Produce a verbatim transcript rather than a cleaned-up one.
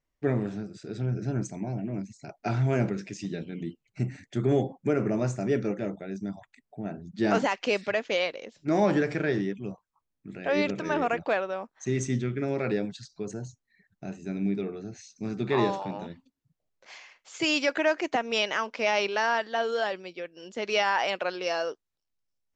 Bueno, pues eso, eso no, eso no está mala, ¿no? Eso está... Ah, bueno, pero es que sí, ya entendí. Yo como, bueno, pero ambas están bien, pero claro, ¿cuál es mejor que cuál? O Ya. sea, ¿qué prefieres? No, yo era que revivirlo. Revivir Revivirlo, tu mejor revivirlo. recuerdo. Sí, sí, yo que no borraría muchas cosas, así están muy dolorosas. No sé, tú querías, Oh. cuéntame. Sí, yo creo que también, aunque hay la, la duda del millón, sería en realidad